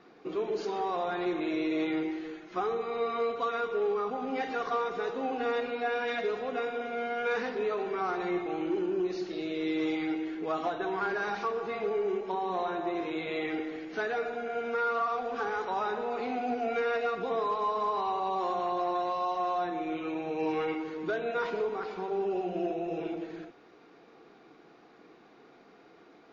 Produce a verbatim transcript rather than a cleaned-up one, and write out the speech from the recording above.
كنتم صارمين فانطلقوا وهم يتخافتون ألا يدخلنها اليوم عليكم مسكين وغدوا على حرد قادرين فلما رأوها قالوا إنا لضالون بل نحن محرومون